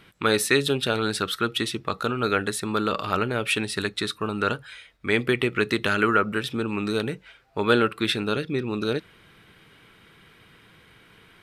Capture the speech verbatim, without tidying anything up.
మా SA zone ఛానల్ని subscribe చేసి పక్కనున్న గంట సింబల్లో ఆల్ అనే ఆప్షన్ని సెలెక్ట్ చేసుకోవడం ద్వారా మేము పెట్టే ప్రతి టాలీవుడ్ అప్డేట్స్ మీరు ముందుగానే మొబైల్ నోటిఫికేషన్ ద్వారా మీరు ముందుగానే